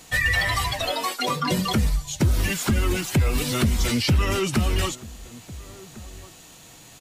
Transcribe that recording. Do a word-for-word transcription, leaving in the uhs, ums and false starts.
Spooky, scary skeletons and shivers down your